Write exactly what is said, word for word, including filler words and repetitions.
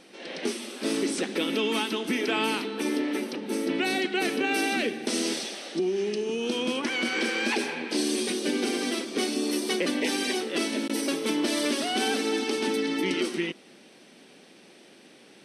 E se a canoa não virar, vem, vem, vem! Uh, e eu vim.